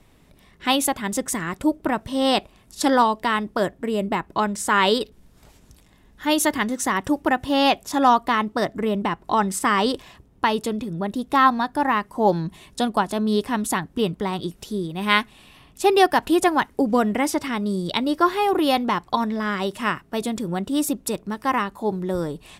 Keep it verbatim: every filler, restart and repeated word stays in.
ให้สถานศึกษาทุกประเภทชะลอการเปิดเรียนแบบออนไซต์ให้สถานศึกษาทุกประเภทชะลอการเปิดเรียนแบบออนไซต์ไปจนถึงวันที่เก้ามกราคมจนกว่าจะมีคำสั่งเปลี่ยนแปลงอีกทีนะคะเช่นเดียวกับที่จังหวัดอุบลราชธานีอันนี้ก็ให้เรียนแบบออนไลน์ค่ะไปจนถึงวันที่สิบเจ็ดมกราคมเลย